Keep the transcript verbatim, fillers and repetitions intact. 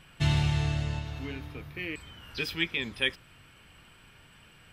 With the pig. This weekend, Texas.